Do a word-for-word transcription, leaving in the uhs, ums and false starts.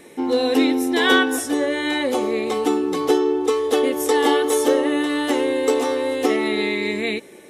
but it's not safe. It's not safe.